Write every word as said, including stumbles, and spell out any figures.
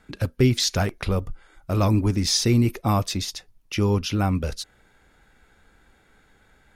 a beefsteak club along with his scenic artist George Lambert.